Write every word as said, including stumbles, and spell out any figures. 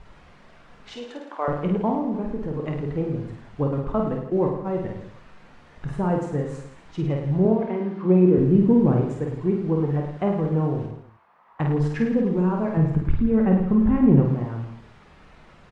She took part in all reputable entertainment, whether public or private. Besides this, she had more and greater legal rights than Greek women had ever known, and was treated rather as the peer and companion of man.